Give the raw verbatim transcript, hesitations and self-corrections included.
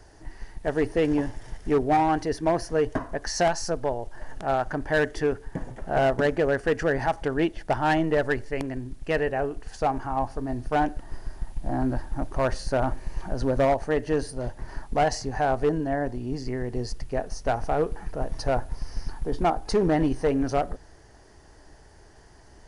everything you, you want is mostly accessible uh, compared to a regular fridge where you have to reach behind everything and get it out somehow from in front. And of course, uh, as with all fridges, the less you have in there, the easier it is to get stuff out. But uh, there's not too many things up